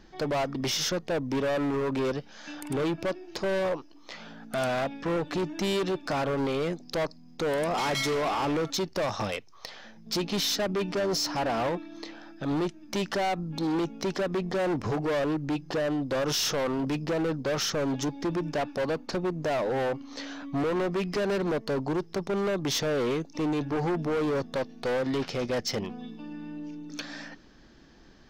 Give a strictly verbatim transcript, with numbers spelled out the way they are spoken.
তবাদ বিশেষত বিরল রোগের নৈপথ্য প্রকৃতির কারণে তত্ত্ব আজও আলোচিত হয়। চিকিৎসা বিজ্ঞান ছাড়াও মৃত্তিকা মৃত্তিকা বিজ্ঞান, ভূগোল বিজ্ঞান, দর্শন বিজ্ঞানের দর্শন, যুক্তিবিদ্যা, পদার্থবিদ্যা ও মনোবিজ্ঞানের মতো গুরুত্বপূর্ণ বিষয়ে তিনি বহু বই ও তত্ত্ব লিখে গেছেন।